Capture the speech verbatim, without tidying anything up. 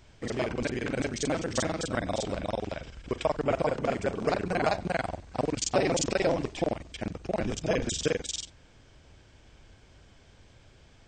Every semester, and all that, all that. We'll talk about talk about each other. Right now, right now, I want to stay, I want to stay on the point, and the point of this is this.